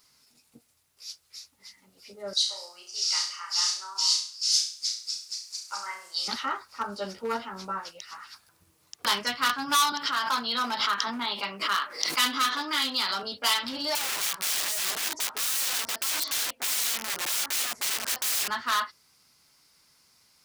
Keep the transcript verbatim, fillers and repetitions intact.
อันนี้พี่เบลโชว์วิธีการทาด้านนอกประมาณนี้นะคะทำจนทั่วทั้งใบค่ะหลังจากทาข้างนอกนะคะตอนนี้เรามาทาข้างในกันค่ะการทาข้างในเนี่ยเรามีแปรงให้เลือกนะคะ